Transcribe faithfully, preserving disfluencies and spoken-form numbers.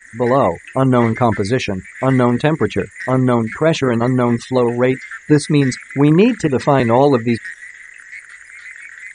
Below, unknown composition, unknown temperature, unknown pressure, and unknown flow rate. This means we need to define all of these